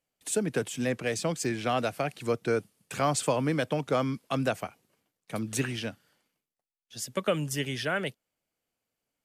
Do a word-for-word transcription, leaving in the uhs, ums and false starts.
Tout ça, mais as-tu l'impression que c'est le genre d'affaires qui va te transformer, mettons, comme homme d'affaires, comme dirigeant? Je sais pas comme dirigeant, mais